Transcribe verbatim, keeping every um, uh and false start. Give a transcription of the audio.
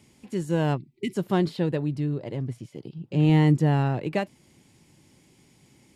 It is a it's a fun show that we do at Embassy City, and uh, it got